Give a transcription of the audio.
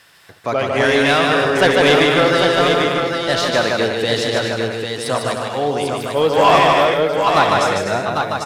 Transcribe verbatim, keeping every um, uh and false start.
Fucking like, hair, you know? It's like the wavy girl thing. Yeah, she got a good face, she got a good face. So I'm like, holy fuck. I'm not gonna say that. I'm not gonna